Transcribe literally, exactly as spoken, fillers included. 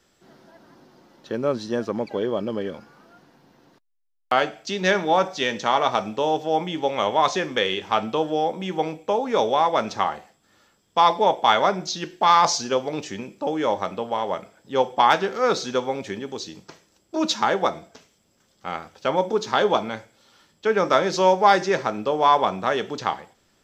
前段时间什么鬼碗都没有。来，今天我检查了很多窝蜜蜂了，发现每很多窝蜜蜂都有挖碗采，包括百分之八十的蜂群都有很多挖碗，有百分之二十的蜂群就不行，不采碗啊？怎么不采碗呢？这种等于说外界很多挖碗它也不采。